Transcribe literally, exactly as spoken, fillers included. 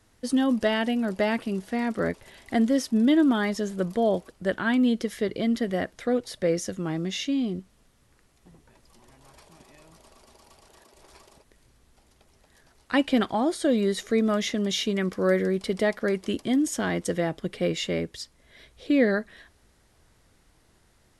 There's no batting or backing fabric, and this minimizes the bulk that I need to fit into that throat space of my machine. I can also use free motion machine embroidery to decorate the insides of applique shapes. Here,